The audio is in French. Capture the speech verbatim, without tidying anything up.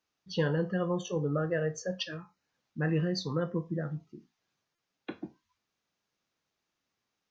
soutient l'intervention de Margaret Thatcher malgré son impopularité.